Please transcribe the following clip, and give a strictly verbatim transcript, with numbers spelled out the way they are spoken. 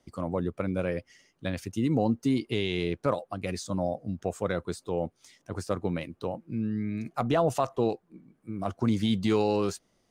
dicono voglio prendere l'N F T di Monty, e però magari sono un po' fuori da questo, da questo argomento. Mm, abbiamo fatto mh, alcuni video